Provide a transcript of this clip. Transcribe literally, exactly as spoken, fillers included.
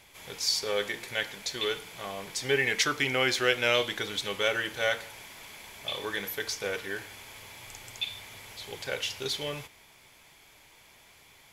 Let's uh, get connected to it. Um, it's emitting a chirping noise right now because there's no battery pack. Uh, we're going to fix that here. So we'll attach this one.